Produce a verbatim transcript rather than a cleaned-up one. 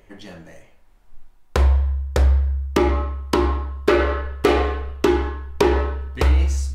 djembe. Bass.